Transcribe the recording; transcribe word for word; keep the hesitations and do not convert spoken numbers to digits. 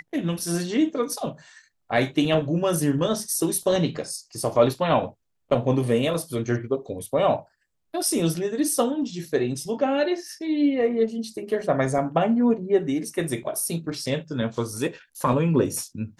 ele não precisa de tradução. Aí tem algumas irmãs que são hispânicas, que só falam espanhol. Então, quando vêm, elas precisam de ajuda com o espanhol. Então, assim, os líderes são de diferentes lugares e aí a gente tem que ajudar. Mas a maioria deles, quer dizer, quase cem por cento, né, eu posso dizer, falam inglês.